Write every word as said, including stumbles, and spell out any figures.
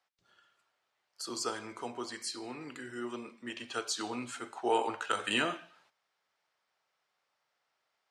Zu seinen Kompositionen gehören Meditationen für Chor und Klavier.